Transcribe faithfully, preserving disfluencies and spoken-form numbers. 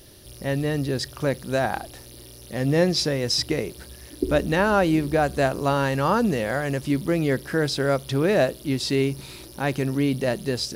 and then just click that, and then say escape. But now you've got that line on there, and if you bring your cursor up to it, you see I can read that distance.